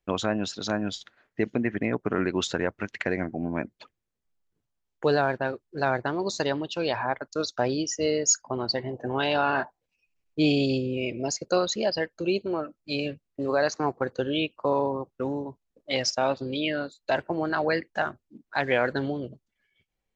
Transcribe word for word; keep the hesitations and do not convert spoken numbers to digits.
dos años, tres años, tiempo indefinido, pero le gustaría practicar en algún momento? Pues la verdad, la verdad me gustaría mucho viajar a otros países, conocer gente nueva y más que todo sí, hacer turismo, ir a lugares como Puerto Rico, Perú, Estados Unidos, dar como una vuelta alrededor del mundo.